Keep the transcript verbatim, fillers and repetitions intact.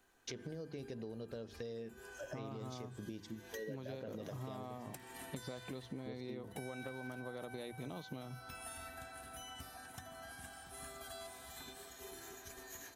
Ship नहीं होती है कि दोनों तरफ से एलियन शिप बीच में मुझे करने लगते हैं। हाँ एग्जैक्टली, उसमें ये वंडर वुमन वगैरह भी आई थी ना उसमें।